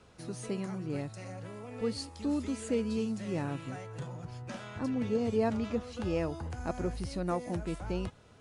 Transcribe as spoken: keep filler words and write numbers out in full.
sem a mulher, pois tudo seria inviável. A mulher é a amiga fiel, a profissional competente,